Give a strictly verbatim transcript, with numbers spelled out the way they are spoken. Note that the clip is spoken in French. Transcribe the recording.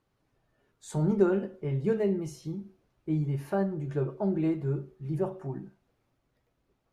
Son idole est Lionel Messi et il est fan du club anglais de Liverpool.